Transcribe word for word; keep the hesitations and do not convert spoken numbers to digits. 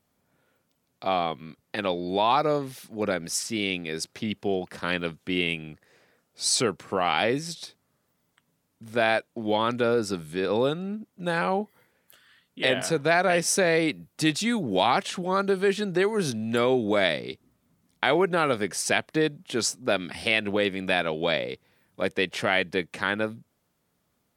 Um, and a lot of what I'm seeing is people kind of being surprised that Wanda is a villain now. Yeah. And to that I say, did you watch WandaVision? There was no way. I would not have accepted just them hand-waving that away. Like they tried to kind of